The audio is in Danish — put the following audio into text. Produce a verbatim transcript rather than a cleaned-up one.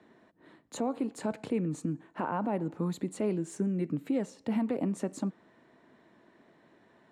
Thorkild Todt Clemensen har arbejdet på hospitalet siden nitten firs, da han blev ansat som